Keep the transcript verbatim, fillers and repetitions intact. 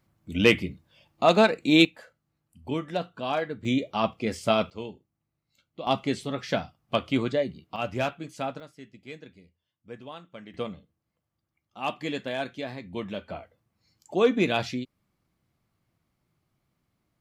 लेकिन अगर एक गुड लक कार्ड भी आपके साथ हो तो आपकी सुरक्षा पक्की हो जाएगी। आध्यात्मिक साधना सिद्धि केंद्र के विद्वान पंडितों ने आपके लिए तैयार किया है गुड लक कार्ड। कोई भी राशि